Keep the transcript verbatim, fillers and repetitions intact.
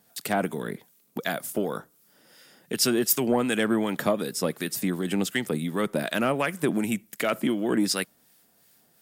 category at four. It's a, it's the one that everyone covets. Like, it's the original screenplay. You wrote that. And I liked that when he got the award, he's like,